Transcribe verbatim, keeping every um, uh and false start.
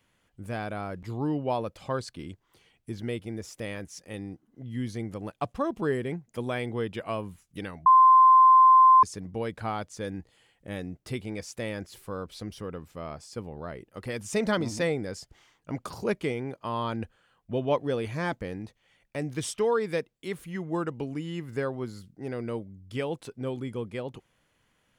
that uh, Drew Wolitarsky is making the stance and using the appropriating the language of, you know, and boycotts and and taking a stance for some sort of uh, civil right. Okay, at the same time he's mm-hmm. saying this, I'm clicking on, well, what really happened? And the story that if you were to believe there was, you know, no guilt, no legal guilt,